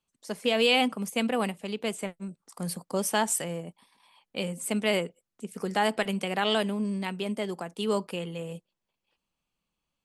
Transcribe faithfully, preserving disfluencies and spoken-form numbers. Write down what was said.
Sofía bien, como siempre. Bueno, Felipe se- con sus cosas, eh, eh, siempre dificultades para integrarlo en un ambiente educativo que le,